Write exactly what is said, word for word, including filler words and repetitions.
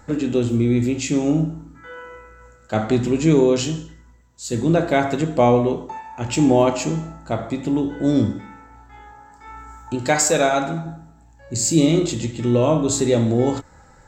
de dois mil e vinte e um, capítulo de hoje, segunda carta de Paulo a Timóteo, capítulo um. Encarcerado e ciente de que logo seria morto,